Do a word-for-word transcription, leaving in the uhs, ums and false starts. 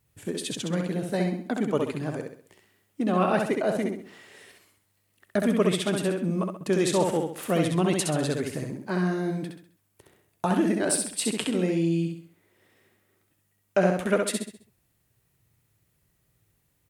if it's just a regular thing, everybody can have it. You know, I think I think everybody's trying to do this awful phrase, monetize everything, and I don't think that's particularly uh, productive.